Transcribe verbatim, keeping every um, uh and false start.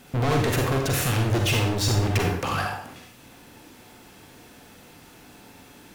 more difficult to find the gems in the dirt pile.